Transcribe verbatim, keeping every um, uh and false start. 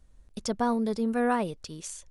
It abounded in varieties,